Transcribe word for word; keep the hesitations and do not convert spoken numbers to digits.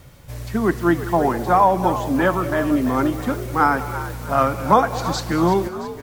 two or three coins. I almost never had any money. Took my uh, lunch to school.